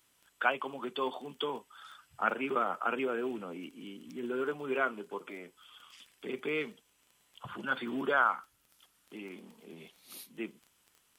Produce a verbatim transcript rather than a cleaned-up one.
cae como que todo junto arriba arriba de uno, y, y, y el dolor es muy grande porque Pepe fue una figura eh, eh, de